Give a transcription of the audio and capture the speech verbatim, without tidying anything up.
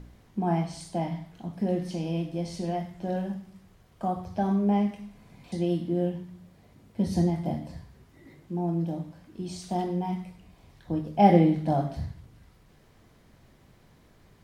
Ma este a Kölcsei Egyesülettől kaptam meg, és végül köszönetet mondok Istennek, hogy erőt ad